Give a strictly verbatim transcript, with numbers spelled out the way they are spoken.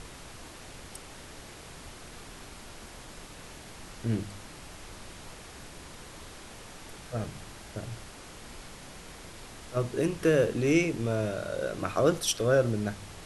امم فاهم فاهم. طب انت ليه ما ما حاولتش تغير منها؟